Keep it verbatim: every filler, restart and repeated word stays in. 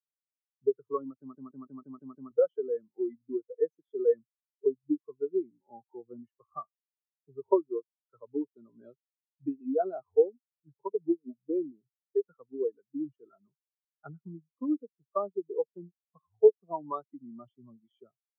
בטח לא אם אתם אתם מדע שלהם, או איבדו את העסק שלהם, או איבדו חברים, או קרובי משפחה. ובכל זאת, ככה בורסטיין אומר, בראייה לאחור, לפחות עבור רובנו, בטח עבור הילדים שלנו, אנחנו נזכור את התקופה הזו באופן פחות טראומטי ממה שהיא מרגישה.